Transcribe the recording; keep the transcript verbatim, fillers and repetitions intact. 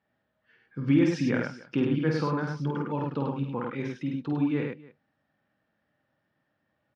Vi scias, ke li bezonas nur ordoni por esti tuje.